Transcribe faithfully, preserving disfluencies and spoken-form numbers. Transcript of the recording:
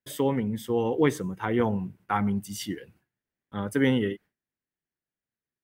说明说为什么他用达明机器人。呃，这边也